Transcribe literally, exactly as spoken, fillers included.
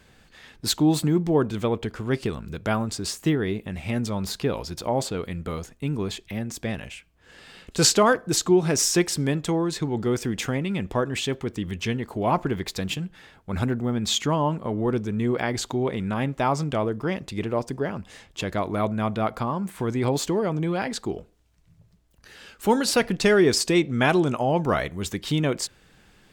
The school's new board developed a curriculum that balances theory and hands-on skills. It's also in both English and Spanish. To start, the school has six mentors who will go through training in partnership with the Virginia Cooperative Extension. one hundred Women Strong awarded the new ag school a nine thousand dollars grant to get it off the ground. Check out loud now dot com for the whole story on the new ag school. Former Secretary of State Madeleine Albright was the keynote